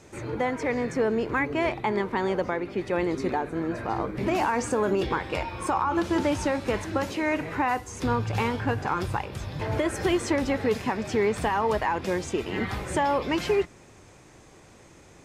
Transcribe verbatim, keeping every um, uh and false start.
Then turned into a meat market, and then finally the barbecue joint in two thousand twelve. They are still a meat market, so all the food they serve gets butchered, prepped, smoked, and cooked on site. This place serves your food cafeteria style with outdoor seating, so make sure you